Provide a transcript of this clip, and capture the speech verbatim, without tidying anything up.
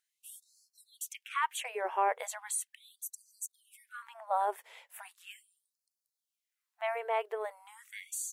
He needs to capture your heart as a response to his overwhelming love for you. Mary Magdalene knew this.